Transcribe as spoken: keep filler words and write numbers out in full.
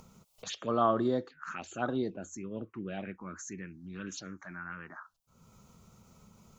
Eskola horiek jazarri eta zigortu beharrekoak ziren Miguel Sanzen arabera.